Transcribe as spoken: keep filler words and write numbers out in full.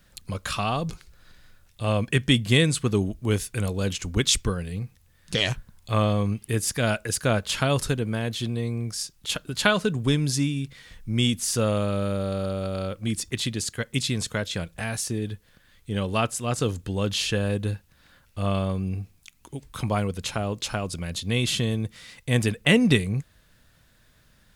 macabre. Um, it begins with a with an alleged witch burning. Yeah. Um, it's got it's got childhood imaginings, ch- the childhood whimsy meets uh, meets itchy to scra- itchy and scratchy on acid. You know, lots lots of bloodshed, um, combined with the child child's imagination, and an ending